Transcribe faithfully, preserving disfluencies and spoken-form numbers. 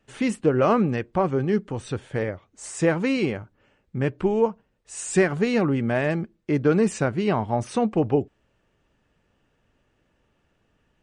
Le Fils de l'homme n'est pas venu pour se faire servir, mais pour servir lui-même et donner sa vie en rançon pour beaucoup.